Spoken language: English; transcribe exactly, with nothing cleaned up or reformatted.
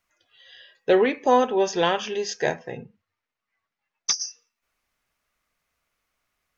The report was largely scathing.